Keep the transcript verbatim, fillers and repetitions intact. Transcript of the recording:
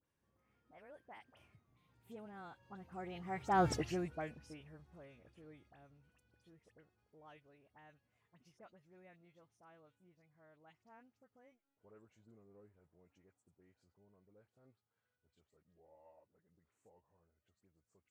Never look back. Fiona on accordion herself. It's really bouncy, her playing. It's really, um, it's really sort of lively. Um, and she's got this really unusual style of using her left hand for playing. Whatever she's doing on the right hand, but when she gets the basses going on the left hand, it's just like, wow, like a big foghorn. It just gives it such